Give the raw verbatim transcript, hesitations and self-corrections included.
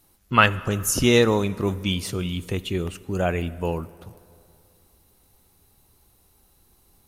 Ma un pensiero improvviso gli fece oscurare il volto.